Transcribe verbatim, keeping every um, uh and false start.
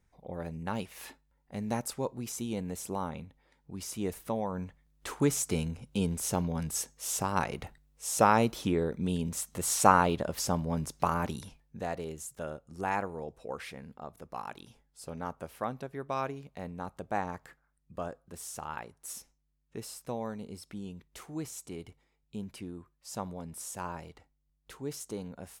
or a knife. And that's what we see in this line. We see a thorn twisting in someone's side. Side here means the side of someone's body. That is the lateral portion of the body. So not the front of your body and not the back, but the sides. This thorn is being twisted into someone's side. Twisting a